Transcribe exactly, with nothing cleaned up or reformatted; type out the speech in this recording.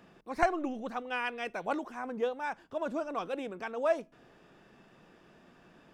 ก็ใช่มึงดูกูทำงานไงแต่ว่าลูกค้ามันเยอะมากก็มาช่วยกันหน่อยก็ดีเหมือนกันนะเว้ย